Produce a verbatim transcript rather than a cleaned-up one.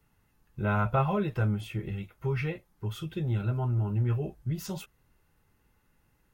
La parole est à Monsieur Éric Pauget, pour soutenir l'amendement numéro huit cent soixante.